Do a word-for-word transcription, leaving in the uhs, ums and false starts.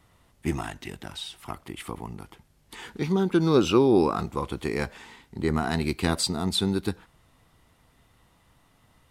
»Wie meint ihr das?« fragte ich verwundert. »Ich meinte nur so«, antwortete er, indem er einige Kerzen anzündete.